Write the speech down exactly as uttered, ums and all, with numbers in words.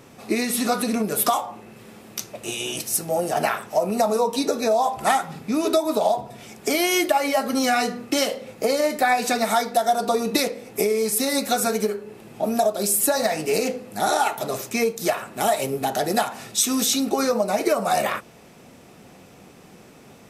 ええ生活できるんですか？いい質問やな。おいみんなもよう聞いとけよな。言うとくぞ。ええ大学に入ってええ会社に入ったからといってええ生活ができる、こんなこと一切ないでなあ。この不景気やな、円高でな終身雇用もないでお前ら。